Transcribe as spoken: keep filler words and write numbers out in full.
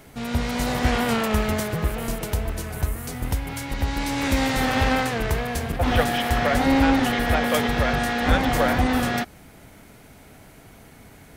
Junction crest, and keep left over crest, and crest.